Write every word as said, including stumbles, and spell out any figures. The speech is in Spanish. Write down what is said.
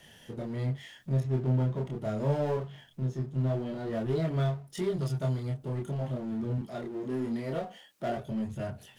También necesito un buen computador, necesito una buena diadema, sí, entonces también estoy como reuniendo un- algo de dinero para comenzar.